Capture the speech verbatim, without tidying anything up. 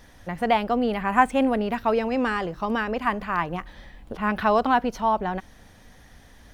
นักแสดงก็มีนะคะถ้าเช่นวันนี้ถ้าเขายังไม่มาหรือเขามาไม่ทันถ่ายเนี่ยทางเขาก็ต้องรับผิดชอบแล้วนะ